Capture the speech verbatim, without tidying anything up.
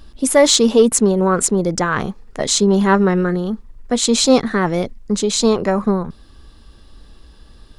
He says she hates me and wants me to die, that she may have my money, but she shan't have it, and she shan't go home.